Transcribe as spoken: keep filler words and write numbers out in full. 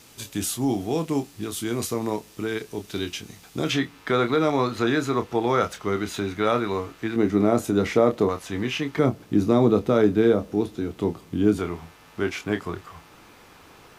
svu vodu jer su jednostavno preopterećeni. Znači, kada gledamo za jezero Polojat koje bi se izgradilo između naselja Šartovac i Mišinka i znamo da ta ideja postoji od tog jezeru već nekoliko